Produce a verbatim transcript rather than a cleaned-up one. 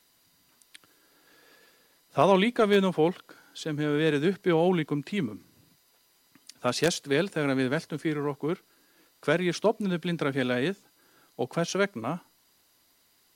Það á líka við um fólk sem hefur verið uppi á ólíkum tímum. Það sést vel þegar við veltum fyrir okkur hverjir stofnuðu Blindrafélagið og hvers vegna